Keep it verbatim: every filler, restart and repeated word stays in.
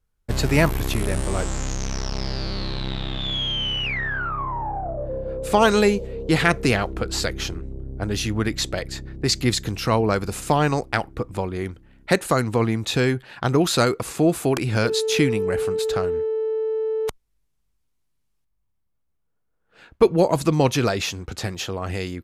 to the amplitude envelope. Finally, you had the output section, and as you would expect, this gives control over the final output volume, headphone volume two, and also a four forty hertz tuning reference tone. But what of the modulation potential, I hear you